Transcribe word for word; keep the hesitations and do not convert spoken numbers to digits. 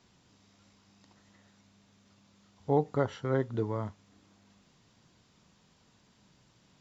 окко шрек два